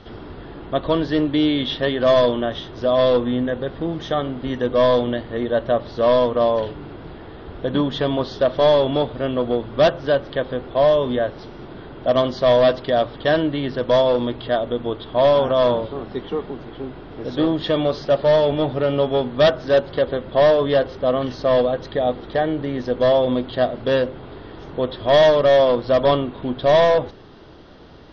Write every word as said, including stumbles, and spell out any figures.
مکن زین بیش حیرانش ز آیینه بپوشان دیدگان حیرت افزا را. به دوش مصطفی مهر نبوت زد کف پایت در آن ساعت که افکندی ز بام کعبه بت‌ها را. به دوش مصطفی مهر نبوت زد کف پایت در آن ساعت که افکندی ز بام کعبه بت‌ها را. زبان کوتاه